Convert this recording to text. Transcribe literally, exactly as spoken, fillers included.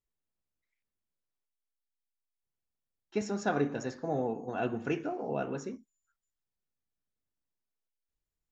¿Qué son Sabritas? ¿Es como algún frito o algo así?